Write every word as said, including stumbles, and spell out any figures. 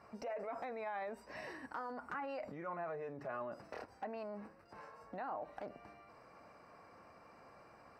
dead behind the eyes. Um, I. You don't have a hidden talent. I mean, no. I,